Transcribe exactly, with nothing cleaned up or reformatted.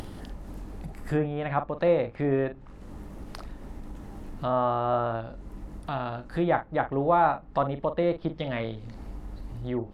คืออย่างนี้นะครับโปเต้คือเอ่อเอ่อคืออยากอยากรู้ว่าตอนนี้โปเต้คิดยังไงอยู่